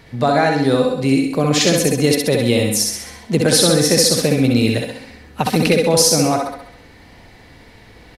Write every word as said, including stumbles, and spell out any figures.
bagaglio di conoscenze e di esperienze di persone di sesso femminile affinché possano